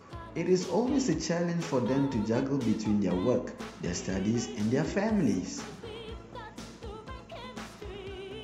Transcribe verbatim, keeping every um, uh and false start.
It is always a challenge for them to juggle between their work, their studies, and their families.